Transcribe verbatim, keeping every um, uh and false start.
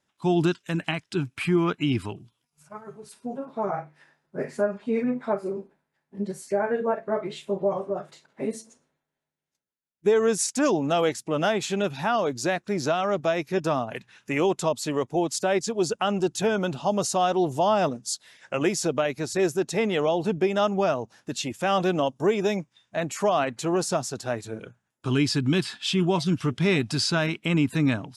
called it an act of pure evil. I was full of heart, like some human puzzle, and discarded like rubbish for wildlife to taste. There is still no explanation of how exactly Zara Baker died. The autopsy report states it was undetermined homicidal violence. Elisa Baker says the ten-year-old had been unwell, that she found her not breathing and tried to resuscitate her. Police admit she wasn't prepared to say anything else.